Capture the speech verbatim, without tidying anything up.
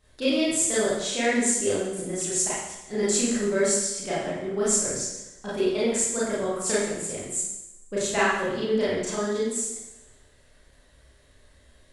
Gideon Spilett shared his feelings in this respect, and the two conversed together in whispers of the inexplicable circumstance which baffled even their intelligence